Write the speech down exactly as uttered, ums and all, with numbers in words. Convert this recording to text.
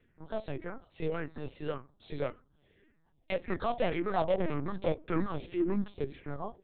Encore cinq ans? C'est ouais, six ans. six ans. Est-ce que quand t'es arrivé là-bas dans un monde, t'as eu un feeling qui était différent?